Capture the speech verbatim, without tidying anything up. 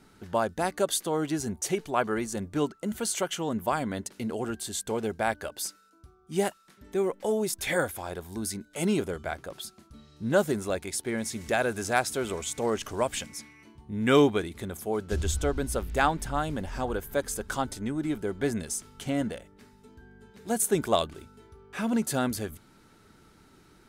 buy backup storages and tape libraries, and build infrastructural environment in order to store their backups. Yet, they were always terrified of losing any of their backups. Nothing's like experiencing data disasters or storage corruptions. Nobody can afford the disturbance of downtime and how it affects the continuity of their business, can they? Let's think loudly. How many times have